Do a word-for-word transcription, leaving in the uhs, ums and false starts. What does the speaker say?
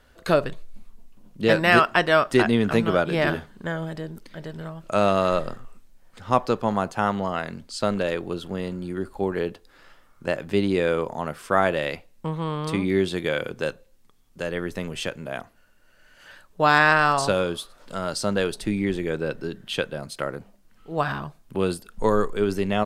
COVID. Yeah. And now th- I don't. Didn't I, even think not, about it. Yeah. Did you? No, I didn't. I didn't at all. Uh, hopped up on my timeline Sunday was when you recorded that video on a Friday mm-hmm. two years ago that that everything was shutting down. Wow. So uh, Sunday was two years ago that the shutdown started. Wow. Was or it was the announcement.